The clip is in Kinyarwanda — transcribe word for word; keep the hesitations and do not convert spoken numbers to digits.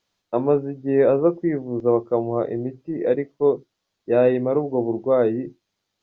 Amaze igihe aza kwivuza bakamuha imiti ariko yayimara ubwo burwayi